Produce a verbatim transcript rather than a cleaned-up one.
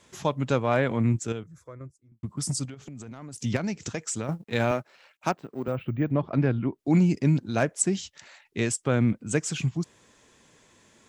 sofort mit dabei und äh, wir freuen uns, ihn begrüßen zu dürfen. Sein Name ist Yannick Drechsler. Er hat oder studiert noch an der Uni in Leipzig. Er ist beim Sächsischen Fußball